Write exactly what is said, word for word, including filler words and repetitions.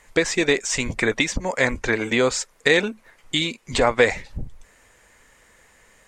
especie de sincretismo entre el dios El y Yahvé.